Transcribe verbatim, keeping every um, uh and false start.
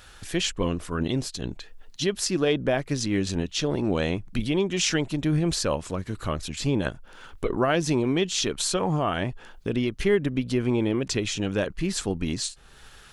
Fishbone for an instant. Gypsy laid back his ears in a chilling way, beginning to shrink into himself like a concertina, but rising amidships so high that he appeared to be giving an imitation of that peaceful beast.